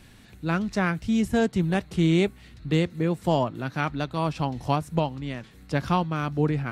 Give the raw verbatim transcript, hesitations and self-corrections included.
หลังจากที่เซอร์จิมแรดคลิฟเดฟเบลฟอร์ดนะครับแล้วก็ชองคอสบองเนี่ยจะเข้ามาบริหาร